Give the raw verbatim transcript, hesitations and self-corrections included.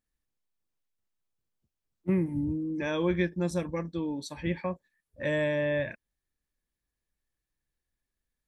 مم، وجهة نظر برضو صحيحة. آه،